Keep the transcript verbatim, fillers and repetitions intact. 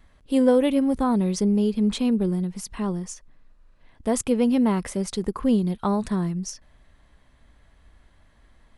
He loaded him with honors and made him chamberlain of his palace, thus giving him access to the queen at all times.